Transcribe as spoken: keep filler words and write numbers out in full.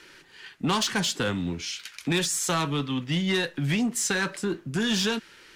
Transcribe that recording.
Nós cá estamos, neste sábado, dia vinte e sete de janeiro.